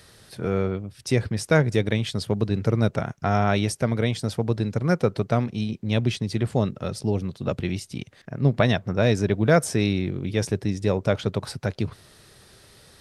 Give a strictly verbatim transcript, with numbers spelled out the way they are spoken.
в тех местах, где ограничена свобода интернета. А если там ограничена свобода интернета, то там и необычный телефон сложно туда привести. Ну, понятно, да, из-за регуляции, если ты сделал так, что только с таких